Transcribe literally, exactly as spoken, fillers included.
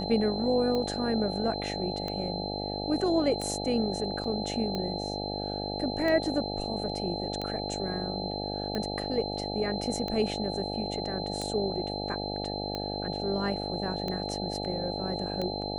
had been a royal time of luxury to him, with all its stings and contumelies, compared to the poverty that crept round and clipped the anticipation of the future down to sordid fact and life without an atmosphere of either hope